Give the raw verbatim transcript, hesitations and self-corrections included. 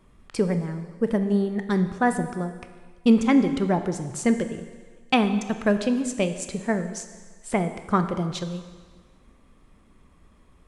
to her now with a mean, unpleasant look, intended to represent sympathy, and, approaching his face to hers, said confidentially,